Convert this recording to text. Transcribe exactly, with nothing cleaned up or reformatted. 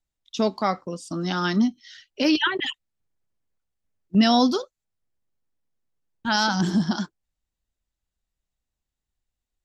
Çok haklısın yani. E yani ne oldu? Ha.